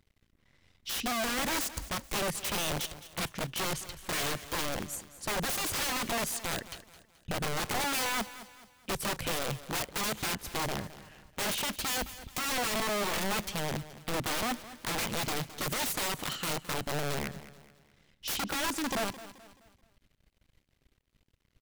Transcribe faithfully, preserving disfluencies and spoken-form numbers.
She noticed that things changed after just five days. So this is how we're going to start. You're going to look in the mirror. It's okay. Let any thoughts be there. Brush your teeth. Do your normal morning routine. And then I want you to give yourself a high five in the mirror. She goes into the